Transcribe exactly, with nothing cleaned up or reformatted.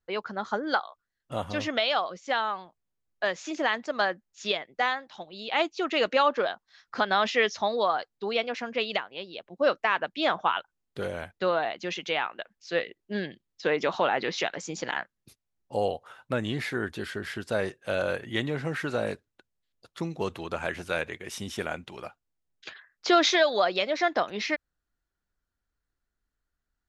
有可能很冷， uh-huh. 就是没有像呃新西兰这么简单统一，哎，就这个标准，可能是从我读研究生这一两年也不会有大的变化了。对对，就是这样的，所以嗯，所以就后来就选了新西兰。哦，那您是就是是在呃研究生是在中国读的，还是在这个新西兰读的？就是我研究生等于是